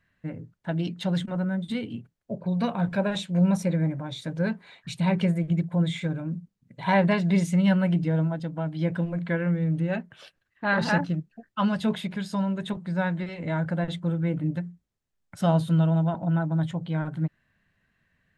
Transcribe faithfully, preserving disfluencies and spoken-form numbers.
E, tabii çalışmadan önce okulda arkadaş bulma serüveni başladı. İşte herkesle gidip konuşuyorum. Her ders birisinin yanına gidiyorum acaba bir yakınlık görür müyüm diye. Hı O hı. şekilde. Ama çok şükür sonunda çok güzel bir e, arkadaş grubu edindim. Sağ olsunlar ona, onlar bana çok yardım etti.